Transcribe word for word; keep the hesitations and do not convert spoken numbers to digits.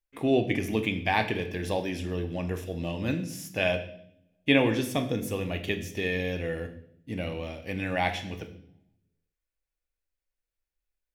cool because looking back at it, there's all these really wonderful moments that, you know, were just something silly my kids did or, you know, uh, an interaction with a